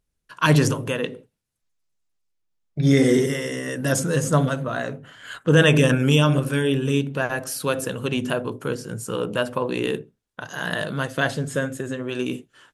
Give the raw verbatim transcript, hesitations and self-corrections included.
I just don't get it. Yeah, yeah, yeah, that's that's not my vibe. But then again, me, I'm a very laid back sweats and hoodie type of person, so that's probably it. I, my fashion sense isn't really